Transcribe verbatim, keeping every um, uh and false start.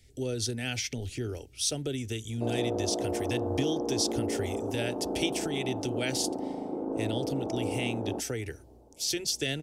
was a national hero, somebody that united this country, that built this country, that patrioted the West and ultimately hanged a traitor. Since then,